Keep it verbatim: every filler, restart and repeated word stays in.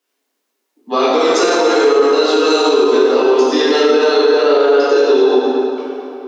Bakoitzak bere nortasuna du eta guztien artean elkar aberasten dugu.